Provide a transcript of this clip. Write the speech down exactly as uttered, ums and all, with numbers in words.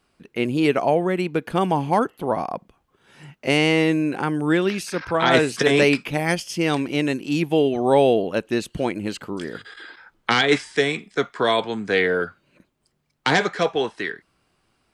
and he had already become a heartthrob. And I'm really surprised think, that they cast him in an evil role at this point in his career. I think the problem there, I have a couple of theories.